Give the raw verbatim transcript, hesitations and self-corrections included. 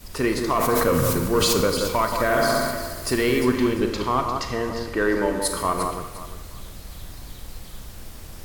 Today's topic of the Worst the Best podcast. Today we're doing the top ten scary moments caught on